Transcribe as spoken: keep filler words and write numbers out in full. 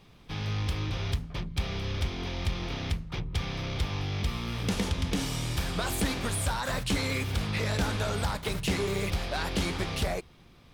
My secret side I keep hid under lock and key. I keep it caged.